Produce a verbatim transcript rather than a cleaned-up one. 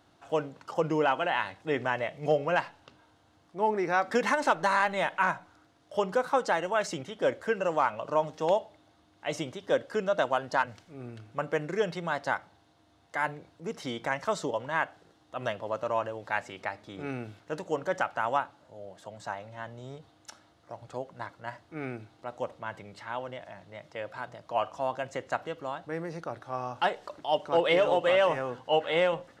คนคนดูเราก็ได้อ่านตื่นมาเนี่ยงงไหมล่ะงงดีครับคือทั้งสัปดาห์เนี่ยอ่ะคนก็เข้าใจได้ว่าสิ่งที่เกิดขึ้นระหว่างรองโจ๊กไอ้สิ่งที่เกิดขึ้นตั้งแต่วันจันทร์มันเป็นเรื่องที่มาจากการวิถีการเข้าสู่อำนาจตำแหน่งผบ.ตร.ในวงการศรีกากีแล้วทุกคนก็จับตาว่าโอ้สงสัยงานนี้รองโจ๊กหนักนะปรากฏมาถึงเช้าวันนี้เนี่ยเจอภาพเนี่ยกอดคอกันเสร็จจับเรียบร้อยไม่ไม่ใช่กอดคอไอ้อบเอวอบเอวอบเอว